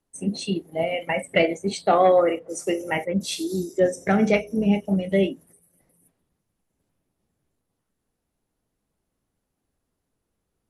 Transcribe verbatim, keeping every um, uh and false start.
sentido, né? Mais prédios históricos, coisas mais antigas. Para onde é que tu me recomenda ir?